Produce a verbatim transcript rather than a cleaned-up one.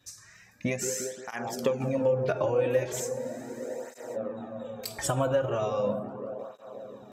Yes, I'm talking about the O L X, some other uh,